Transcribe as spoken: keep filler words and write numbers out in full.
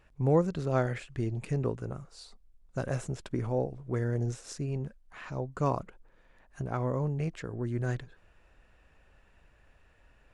More the desire should be enkindled in us, that essence to behold, wherein is seen how God and our own nature were united.